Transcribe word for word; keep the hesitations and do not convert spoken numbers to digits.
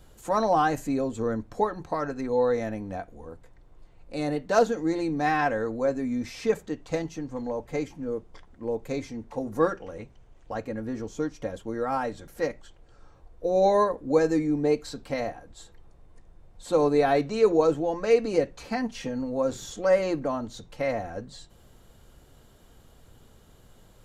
Frontal eye fields are an important part of the orienting network, and it doesn't really matter whether you shift attention from location to location covertly, like in a visual search task where your eyes are fixed, or whether you make saccades. So the idea was, well, maybe attention was slaved on saccades,